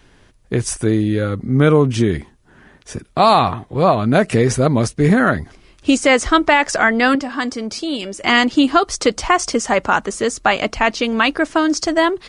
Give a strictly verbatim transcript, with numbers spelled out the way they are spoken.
It's the uh, middle G. He said, ah, well, in that case, that must be herring. He says humpbacks are known to hunt in teams, and he hopes to test his hypothesis by attaching microphones to them